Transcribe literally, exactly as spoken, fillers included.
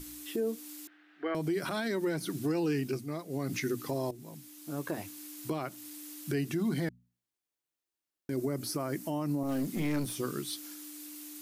shoe? Well, the I R S really does not want you to call them. Okay. But they do have their website online answers.